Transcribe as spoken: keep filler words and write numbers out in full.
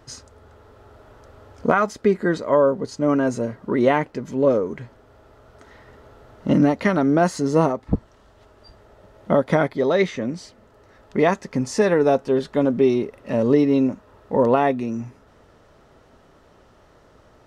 Loudspeakers are what's known as a reactive load, and that kind of messes up our calculations. We have to consider that there's going to be a leading or lagging